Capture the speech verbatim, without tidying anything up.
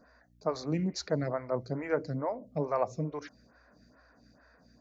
Dels límits que anaven del camí de Tenor al de la Font d'Orxata.